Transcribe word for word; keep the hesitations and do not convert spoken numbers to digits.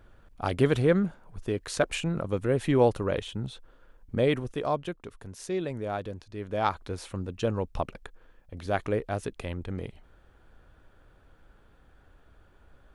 I give it him, with the exception of a very few alterations, made with the object of concealing the identity of the actors from the general public, exactly as it came to me.